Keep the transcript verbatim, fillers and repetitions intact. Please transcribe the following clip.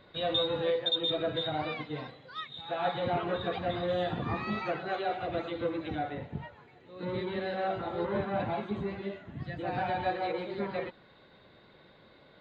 ये हम लोगों से अपनी बगल से कराते चुके हैं। आज जब हम लोग कक्षा में हम भी घटना भी अपने बच्चे को भी दिखाते हैं। तो ये मेरा अनुभव है हर किसी से जगह जगह एक